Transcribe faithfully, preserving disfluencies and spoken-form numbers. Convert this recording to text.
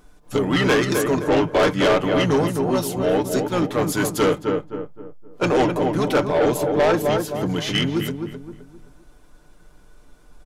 The relay is controlled by the Arduino through a small signal transistor. An old computer power supply feeds the machine with